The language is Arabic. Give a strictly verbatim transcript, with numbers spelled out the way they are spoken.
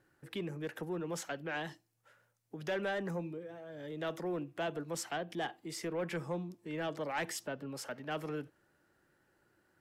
يمكن انهم يركبون المصعد معه، وبدل ما انهم يناظرون باب المصعد لا يصير وجههم يناظر عكس باب المصعد، يناظر